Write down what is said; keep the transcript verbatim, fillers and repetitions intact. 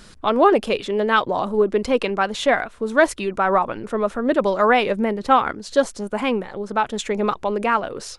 On one occasion, an outlaw who had been taken by the sheriff was rescued by Robin from a formidable array of men-at-arms just as the hangman was about to string him up on the gallows.